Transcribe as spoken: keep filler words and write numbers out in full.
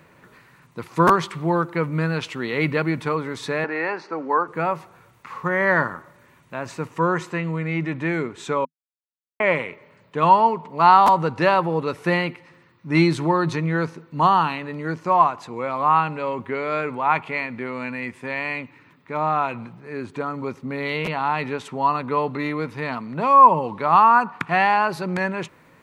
The first work of ministry, A W Tozer said, is the work of prayer. That's the first thing we need to do. So pray. Don't allow the devil to think these words in your th- mind and your thoughts. Well, I'm no good. Well, I can't do anything. God is done with me. I just want to go be with Him. No, God has a ministry.